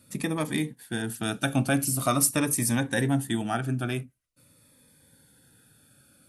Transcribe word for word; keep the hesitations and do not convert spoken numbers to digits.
انت كده بقى في ايه، في في اتاك اون تايتنز خلاص ثلاث سيزونات تقريبا في يوم، عارف انت ليه؟